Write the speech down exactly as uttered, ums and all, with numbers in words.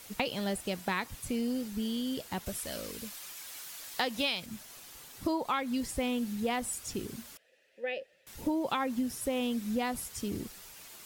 Right, and let's get back to the episode. Again, who are you saying yes to? Right? Who are you saying yes to?